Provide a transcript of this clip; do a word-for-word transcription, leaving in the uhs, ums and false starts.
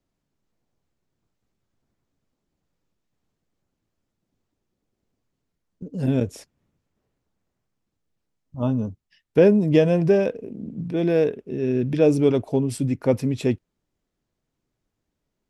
Evet, aynen. Ben genelde böyle e, biraz böyle konusu dikkatimi çek